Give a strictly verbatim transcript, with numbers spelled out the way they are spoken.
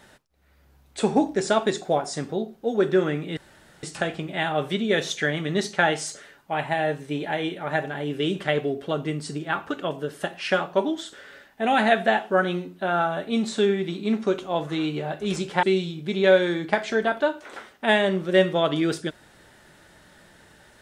To hook this up is quite simple. All we're doing is, is taking our video stream. In this case, I have the A, I have an A V cable plugged into the output of the Fat Shark goggles, and I have that running uh, into the input of the uh, EasyCap video capture adapter, and then via the U S B